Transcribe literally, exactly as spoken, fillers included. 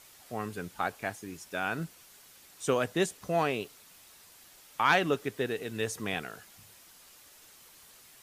platforms and podcasts that he's done. So at this point, I look at it in this manner.